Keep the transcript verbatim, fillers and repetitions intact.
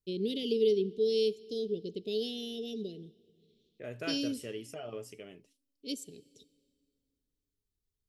Eh, no era libre de impuestos, lo que te pagaban, bueno. Claro, estaba eh, terciarizado, básicamente. Exacto.